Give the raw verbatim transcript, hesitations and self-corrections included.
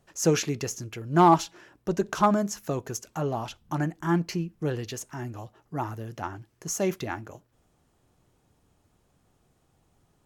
socially distant or not, but the comments focused a lot on an anti-religious angle rather than the safety angle.